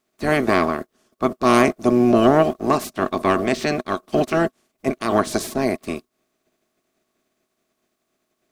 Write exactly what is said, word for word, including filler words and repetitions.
daring valor, but by the moral luster of our mission, our culture, and our society.